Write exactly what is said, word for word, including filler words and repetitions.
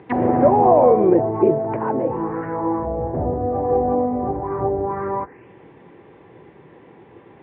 storm is coming.